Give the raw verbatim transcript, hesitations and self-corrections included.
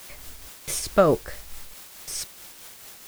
spoke